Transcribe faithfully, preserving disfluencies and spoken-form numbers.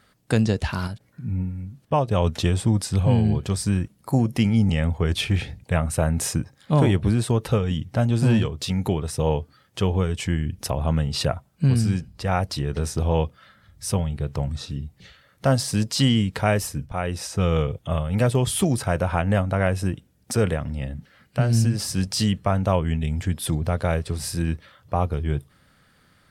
跟着他。嗯，报调结束之后、嗯、我就是固定一年回去两三次，就也不是说特意、哦、但就是有经过的时候就会去找他们一下、嗯、或是佳节的时候送一个东西。但实际开始拍摄呃，应该说素材的含量大概是这两年，但是实际搬到云林去住大概就是八个月。